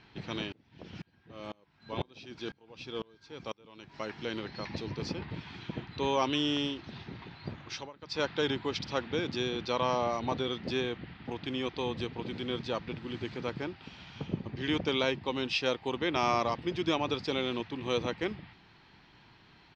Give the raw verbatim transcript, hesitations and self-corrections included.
এখানে বাংলাদেশি যে প্রবাসীরা রয়েছে তাদের অনেক পাইপলাইনের কাজ চলতেছে। তো আমি সবার কাছে একটাই রিকোয়েস্ট থাকবে যে যারা আমাদের যে প্রতিনিয়ত যে প্রতিদিনের যে আপডেটগুলি দেখে থাকেন, ভিডিওতে লাইক কমেন্ট শেয়ার করবেন। আর আপনি যদি আমাদের চ্যানেলে নতুন হয়ে থাকেন